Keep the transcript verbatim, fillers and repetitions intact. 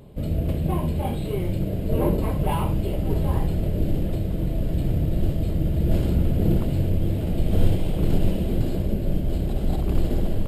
下一站是牛头角铁路站。